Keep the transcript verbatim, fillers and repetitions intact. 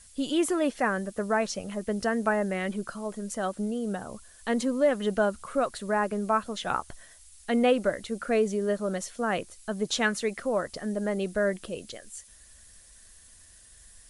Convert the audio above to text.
He easily found that the writing had been done by a man who called himself Nemo, and who lived above Crook's rag and bottle shop, a neighbour to crazy little Miss Flite of the Chancery Court and the many bird cages.